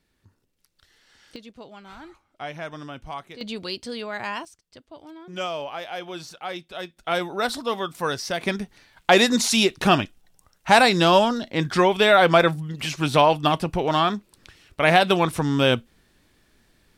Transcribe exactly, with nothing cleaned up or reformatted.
Did you put one on? I had one in my pocket. Did you wait till you were asked to put one on? No, I, I was I, I I wrestled over it for a second. I didn't see it coming. Had I known and drove there, I might have just resolved not to put one on. But I had the one from the